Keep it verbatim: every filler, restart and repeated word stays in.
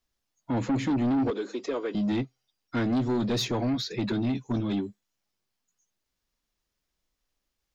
En fonction du nombre de critères validés, un niveau d'assurance est donné au noyau.